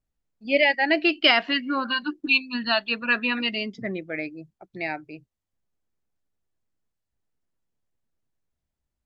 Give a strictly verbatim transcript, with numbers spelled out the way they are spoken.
ये रहता है ना कि कैफेज में होता है तो स्क्रीन मिल जाती है, पर अभी हमें अरेंज करनी पड़ेगी अपने आप भी।